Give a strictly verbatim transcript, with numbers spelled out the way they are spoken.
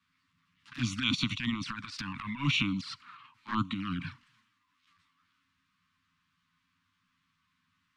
is this. If you're taking notes, write this down. Emotions are good.